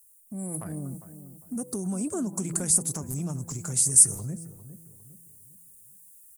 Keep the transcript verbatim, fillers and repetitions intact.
うんはいうん、だと、まあ、今の繰り返しだと多分今の繰り返しですよね。